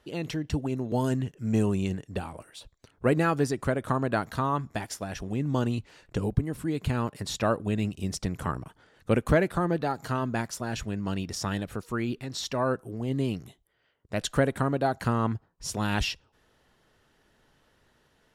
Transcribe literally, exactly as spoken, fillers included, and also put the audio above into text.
entered to win one million dollars. Right now, visit creditkarma.com backslash win money to open your free account and start winning instant karma. Go to creditkarma.com backslash win money to sign up for free and start winning. That's creditkarma.com slash